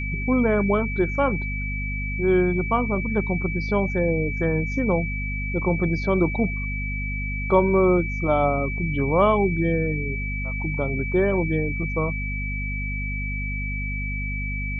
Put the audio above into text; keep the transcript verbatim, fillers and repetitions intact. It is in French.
Pour les moins stressantes, je, je pense dans toutes les compétitions, c'est, c'est ainsi, non? Les compétitions de coupe, comme euh, la Coupe du Roi, ou bien la Coupe d'Angleterre, ou bien tout ça.